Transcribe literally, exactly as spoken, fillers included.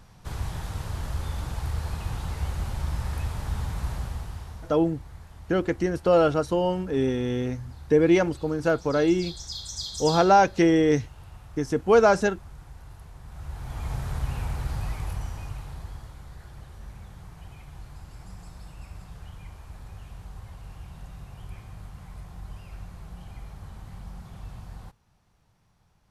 Aún creo que tienes toda la razón. Eh, deberíamos comenzar por ahí. Ojalá que, que se pueda hacer.